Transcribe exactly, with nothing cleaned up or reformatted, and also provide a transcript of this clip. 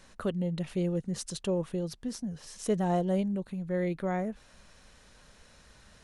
couldn't interfere with Mister Storefield's business, said Aileen, looking very grave.